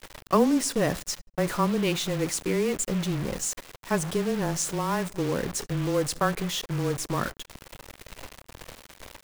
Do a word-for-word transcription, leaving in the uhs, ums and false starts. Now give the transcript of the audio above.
Only Swift, by a combination of experience and genius, has given us live lords in Lord Sparkish and Lord Smart.